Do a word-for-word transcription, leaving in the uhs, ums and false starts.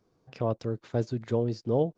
que é o ator que faz o Jon Snow.